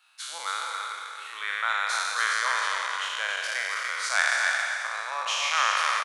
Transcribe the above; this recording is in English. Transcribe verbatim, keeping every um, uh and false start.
Woman usually admires a phrase only when she does things with her side, but a large charity